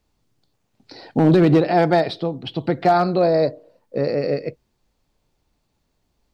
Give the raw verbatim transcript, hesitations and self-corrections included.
Uno deve dire, eh beh, sto, sto peccando e, e-